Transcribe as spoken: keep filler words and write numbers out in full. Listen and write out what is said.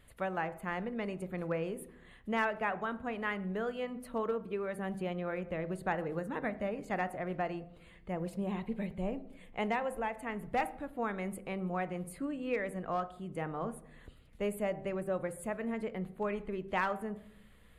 for Lifetime in many different ways. Now it got one point nine million total viewers on January third, which by the way was my birthday. Shout out to everybody that wished me a happy birthday. And that was Lifetime's best performance in more than two years in all key demos. They said there was over seven hundred forty-three thousand